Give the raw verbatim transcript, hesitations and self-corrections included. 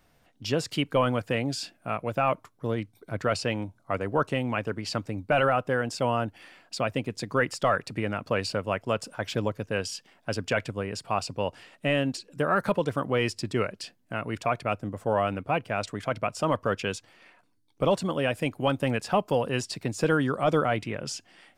just keep going with things uh, without really addressing, are they working? Might there be something better out there and so on? So I think it's a great start to be in that place of like, let's actually look at this as objectively as possible. And there are a couple different ways to do it. Uh, we've talked about them before on the podcast. We've talked about some approaches. But ultimately, I think one thing that's helpful is to consider your other ideas.